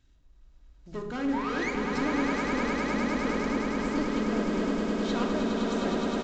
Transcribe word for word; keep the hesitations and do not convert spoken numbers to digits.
దుకాణంలో